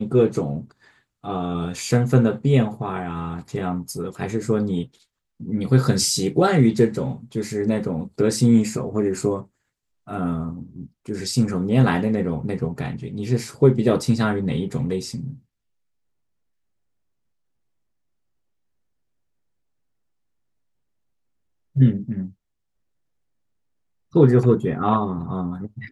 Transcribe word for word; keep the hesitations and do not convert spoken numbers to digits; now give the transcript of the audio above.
各种呃身份的变化呀，这样子，还是说你你会很习惯于这种就是那种得心应手，或者说嗯、呃就是信手拈来的那种那种感觉？你是会比较倾向于哪一种类型呢？嗯嗯，后知后觉啊啊，